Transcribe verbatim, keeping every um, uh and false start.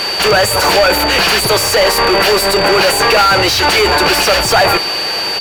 Du hast Rolf, bist doch selbstbewusst, obwohl das gar nicht geht. Du bist verzweifelt.